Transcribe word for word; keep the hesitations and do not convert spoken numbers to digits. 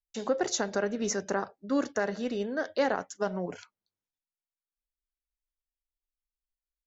Il cinque per cento era diviso tra Dur Tarhirin e Harat Vanur.